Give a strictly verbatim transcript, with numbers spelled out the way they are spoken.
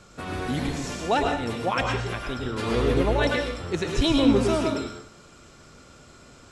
You can select and watch it. I think you're really going to like it. It's at Team Umizoomi.